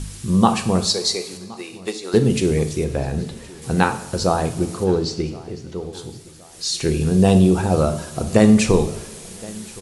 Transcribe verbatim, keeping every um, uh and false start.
much more associated with the visual imagery of the event, and that, as I recall, is the, is the dorsal stream. And then you have a, a ventral